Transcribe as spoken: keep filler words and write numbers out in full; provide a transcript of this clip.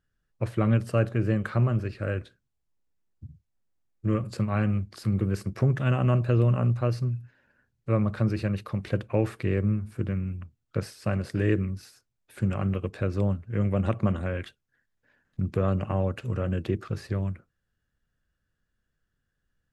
auf lange Zeit gesehen kann man sich halt nur zum einen zum gewissen Punkt einer anderen Person anpassen, aber man kann sich ja nicht komplett aufgeben für den Rest seines Lebens für eine andere Person. Irgendwann hat man halt einen Burnout oder eine Depression.